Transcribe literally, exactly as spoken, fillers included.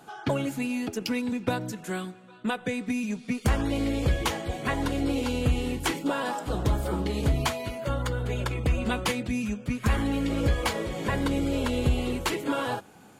only for you to bring me back to drown. My baby, you be honey, honey, take my heart, come on from me. My baby, you be honey, honey, take my heart.